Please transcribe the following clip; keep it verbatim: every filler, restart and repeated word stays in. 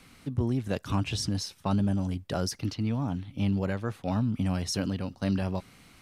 I believe that consciousness fundamentally does continue on in whatever form. You know, I certainly don't claim to have all